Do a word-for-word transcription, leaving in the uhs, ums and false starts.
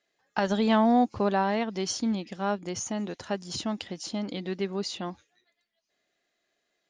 Adriano Collaert dessine et grave des scènes de tradition chrétienne et de dévotion.